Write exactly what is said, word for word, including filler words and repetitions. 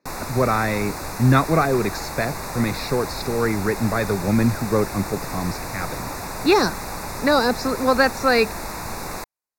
what I, not what I would expect from a short story written by the woman who wrote Uncle Tom's Cabin. Yeah. No, absolutely. Well, that's like,